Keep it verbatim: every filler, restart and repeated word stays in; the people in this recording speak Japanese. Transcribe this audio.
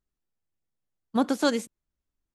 もっとそうです。